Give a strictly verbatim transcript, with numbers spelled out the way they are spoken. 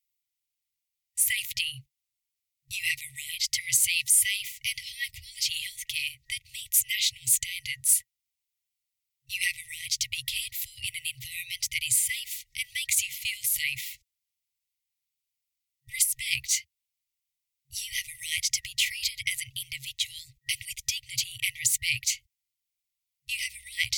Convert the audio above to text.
Safety. You have a right to receive safe and high-quality healthcare that meets national standards. You have a right to be cared for in an environment that is safe and makes you feel safe. Respect. You have a right to be treated as an individual and with dignity and respect. You have a right